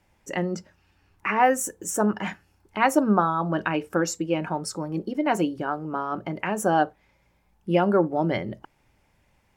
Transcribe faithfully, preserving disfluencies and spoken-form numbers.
And as some, as a mom, when I first began homeschooling, and even as a young mom and as a younger woman,